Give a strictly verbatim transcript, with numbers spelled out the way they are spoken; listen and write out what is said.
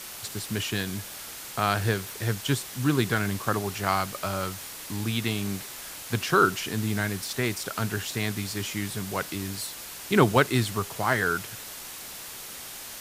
Justice Mission uh, have have just really done an incredible job of leading the church in the United States to understand these issues and what is, you know, what is required